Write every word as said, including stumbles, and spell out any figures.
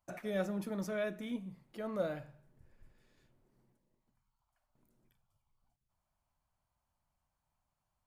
Que hace mucho que no sabía de ti. ¿Qué onda?